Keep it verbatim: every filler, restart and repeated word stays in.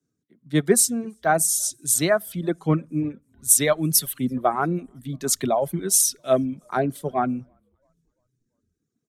Wir wissen, dass sehr viele Kunden sehr unzufrieden waren, wie das gelaufen ist. Ähm, allen voran